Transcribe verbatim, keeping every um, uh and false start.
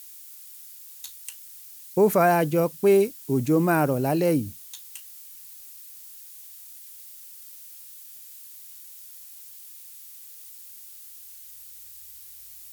Ó farajọ pé òjò máa rọ̀ lálẹ́ yìí.